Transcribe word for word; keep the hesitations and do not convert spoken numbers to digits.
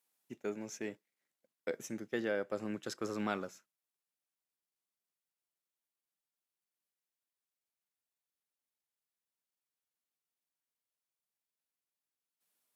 Citas, no sé. eh, Siento que allá pasan muchas cosas malas.